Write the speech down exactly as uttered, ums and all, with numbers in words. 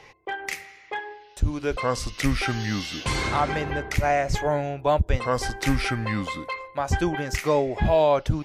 To the Constitution music. I'm in the classroom bumping Constitution music. My students go hard to